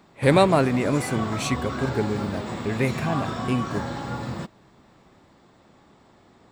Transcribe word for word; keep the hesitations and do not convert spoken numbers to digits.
ꯍꯦꯃꯥ ꯃꯥꯂꯤꯅꯤ ꯑꯃꯁꯨꯡ ꯔꯤꯁꯤ ꯀꯄꯨꯔꯒ ꯂꯣꯏꯅꯅ ꯔꯦꯈꯥꯅ ꯏꯪ ꯀꯨꯝ